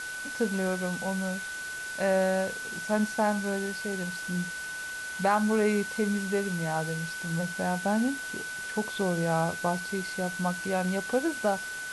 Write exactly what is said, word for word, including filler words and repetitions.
Hatırlıyorum onu. Ee, sen sen böyle şey demiştin. Ben burayı temizlerim ya demiştim mesela. Ben dedim ki çok zor ya bahçe işi yapmak. Yani yaparız da